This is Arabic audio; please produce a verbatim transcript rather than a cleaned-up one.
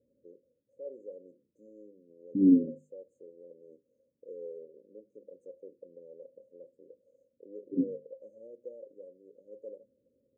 خارج عن الدين والدراسات يعني ممكن أن تقول أنها لا أخلاقية. هذا يعني هذا